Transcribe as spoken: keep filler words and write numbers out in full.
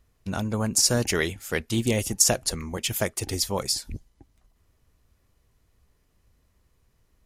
and underwent surgery for a deviated septum which affected his voice.